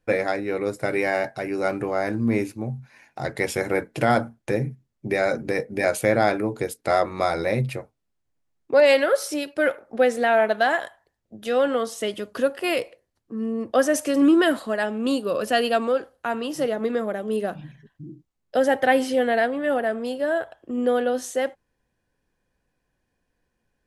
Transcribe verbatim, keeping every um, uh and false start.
pareja, yo lo estaría ayudando a él mismo a que se retracte de, ha- de, de hacer algo que está mal hecho. Bueno, sí, pero pues la verdad, yo no sé, yo creo que, mm, o sea, es que es mi mejor amigo, o sea, digamos, a mí sería mi mejor amiga. O sea, traicionar a mi mejor amiga, no lo sé,